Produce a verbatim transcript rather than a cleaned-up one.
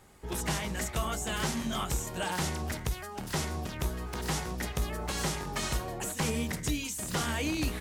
Пускай нас Cosa Nostra. Среди своих